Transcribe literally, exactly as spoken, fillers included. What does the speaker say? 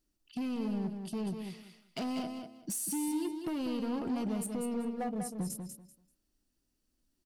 Ok, ok. Eh, sí, pero la idea es que la respuesta